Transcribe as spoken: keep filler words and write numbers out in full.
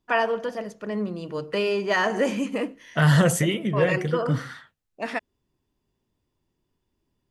para adultos ya les ponen mini botellas de, Ah, sí, de vea, qué loco. alcohol.